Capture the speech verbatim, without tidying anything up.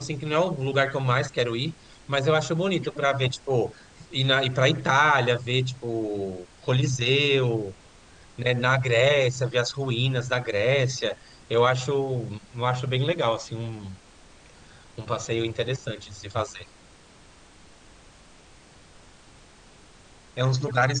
assim, que não é o lugar que eu mais quero ir, mas eu acho bonito pra ver, tipo, ir, na, ir pra Itália, ver, tipo, Coliseu, né, na Grécia, ver as ruínas da Grécia. Eu acho, eu acho bem legal, assim, um, um passeio interessante de se fazer. É uns lugares